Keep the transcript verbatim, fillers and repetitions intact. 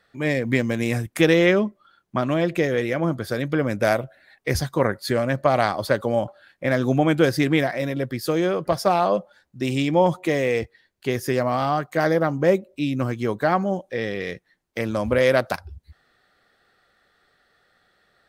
eh, bienvenidas. Creo, Manuel, que deberíamos empezar a implementar esas correcciones para, o sea, como en algún momento decir, mira, en el episodio pasado dijimos que, que se llamaba Caleran Beck y nos equivocamos, eh, el nombre era tal.